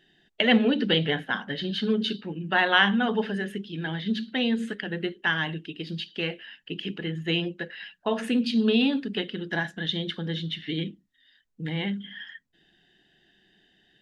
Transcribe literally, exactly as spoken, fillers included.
Ela é muito bem pensada. A gente não, tipo, vai lá, não, eu vou fazer isso aqui. Não, a gente pensa cada detalhe, o que que a gente quer, o que que representa, qual o sentimento que aquilo traz pra gente quando a gente vê, né?